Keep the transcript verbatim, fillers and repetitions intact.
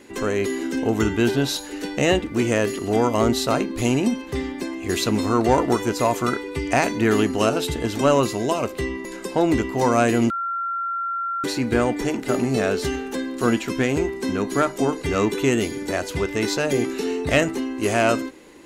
pray over the business. And we had Laura on site painting. Here's some of her artwork that's offered at Dearly Blessed, as well as a lot of home decor items. Dixie Belle Paint Company has furniture painting, no prep work, no kidding. That's what they say. And you have